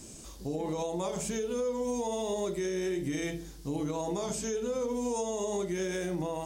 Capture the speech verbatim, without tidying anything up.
On va marcher de haut en gaiement, on va marcher de haut en gaiement.